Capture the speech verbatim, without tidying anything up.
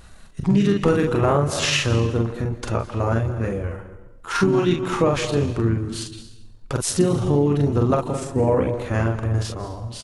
It needed but a glance to show them Kentuck lying there, cruelly crushed and bruised, but still holding the Luck of Roaring Camp in his arms.